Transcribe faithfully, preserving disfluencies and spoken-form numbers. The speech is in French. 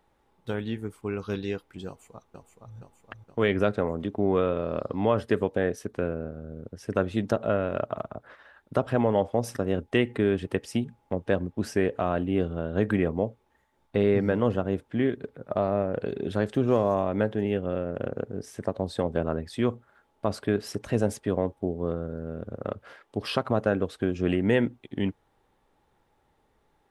D'un livre, il faut le relire plusieurs fois, plusieurs fois, plusieurs fois, plusieurs Oui, fois. exactement. Du coup, euh, moi, j'ai développé cette, euh, cette habitude d'a- euh, d'après mon enfance, c'est-à-dire dès que j'étais petit, mon père me poussait à lire euh, régulièrement. Et Mhm. maintenant, j'arrive plus à, j'arrive toujours à maintenir euh, cette attention vers la lecture parce que c'est très inspirant pour, euh, pour chaque matin lorsque je lis même une